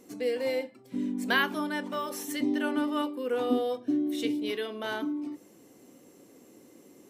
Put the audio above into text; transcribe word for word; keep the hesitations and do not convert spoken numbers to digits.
byli. S mátou nebo citronovou kurou, všichni doma.